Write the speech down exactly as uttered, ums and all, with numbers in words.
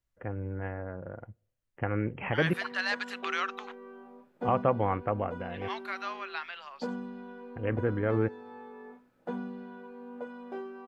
كان آه، كان الحاجات دي. عارف انت لعبة البلياردو؟ اه طبعا طبعا ده يعني. الموقع ده هو اللي عاملها اصلا. لعبة البلياردو دي